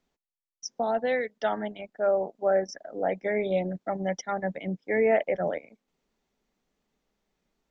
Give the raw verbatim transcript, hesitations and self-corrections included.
His father, Domenico, was Ligurian from the town of Imperia, Italy.